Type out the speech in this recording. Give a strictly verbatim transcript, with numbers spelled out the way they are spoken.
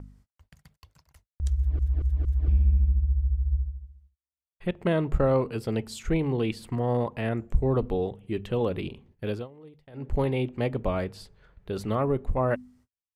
Hitman Pro is an extremely small and portable utility. It is only ten point eight megabytes, does not require